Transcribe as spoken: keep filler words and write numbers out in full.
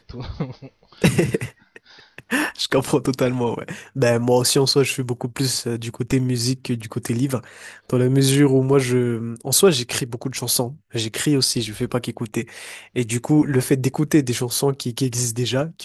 Tout- Je comprends totalement, ouais. Ben, moi aussi, en soi, je suis beaucoup plus euh, du côté musique que du côté livre, dans la mesure où moi, je, en soi, j'écris beaucoup de chansons. J'écris aussi, je fais pas qu'écouter. Et du coup, le fait d'écouter des chansons qui, qui existent déjà,